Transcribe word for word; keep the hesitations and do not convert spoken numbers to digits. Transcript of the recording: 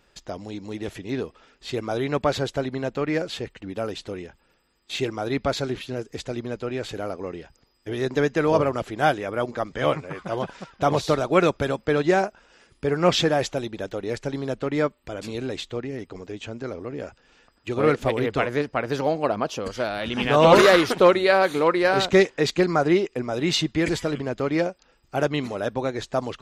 Está muy, muy definido. Si el Madrid no pasa esta eliminatoria, se escribirá la historia. Si el Madrid pasa esta eliminatoria, será la gloria. Evidentemente luego habrá una final y habrá un campeón. Estamos, estamos todos de acuerdo, pero, pero ya, pero no será esta eliminatoria. Esta eliminatoria para mí es la historia y, como te he dicho antes, la gloria. Yo creo que el favorito. Pareces, pareces Góngora, macho. O sea, eliminatoria, no. historia, gloria. Es que, es que el Madrid, el Madrid si pierde esta eliminatoria, ahora mismo, en la época que estamos,